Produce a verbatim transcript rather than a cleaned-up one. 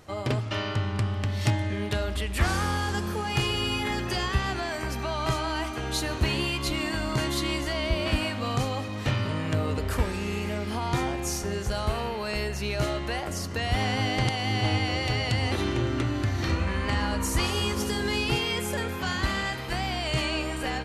Don't you draw the queen of diamonds, boy. She'll beat you if she's able. No, the queen of hearts is always your best bet. Now it seems to me some fine things have